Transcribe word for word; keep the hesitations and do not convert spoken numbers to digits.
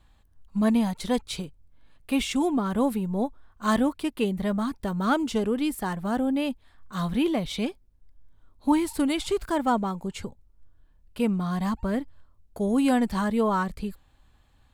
મને અચરજ છે કે શું મારો વીમો આરોગ્ય કેન્દ્રમાં તમામ જરૂરી સારવારોને આવરી લેશે. હું એ સુનિશ્ચિત કરવા માંગુ છું કે મારા પર કોઈ અણધાર્યો આર્થિક